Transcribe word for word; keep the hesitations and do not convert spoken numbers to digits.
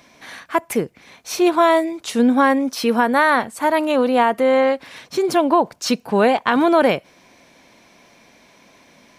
하트, 시환, 준환, 지환아, 사랑해 우리 아들. 신청곡 지코의 아무 노래.